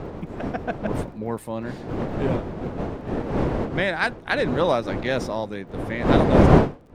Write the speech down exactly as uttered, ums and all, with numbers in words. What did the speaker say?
more, more funner. Yeah. Man, I I didn't realize. I guess all the the fans. I don't know.